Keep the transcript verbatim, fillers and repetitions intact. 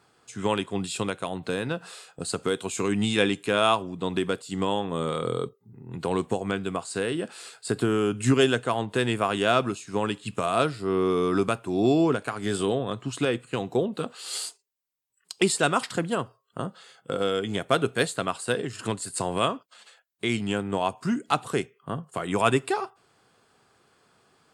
suivant les conditions de la quarantaine. Ça peut être sur une île à l'écart ou dans des bâtiments euh, dans le port même de Marseille. Cette euh, durée de la quarantaine est variable suivant l'équipage, euh, le bateau, la cargaison, hein, tout cela est pris en compte. Et cela marche très bien. Hein. Euh, il n'y a pas de peste à Marseille jusqu'en dix-sept cent vingt et il n'y en aura plus après. Hein. Enfin, il y aura des cas.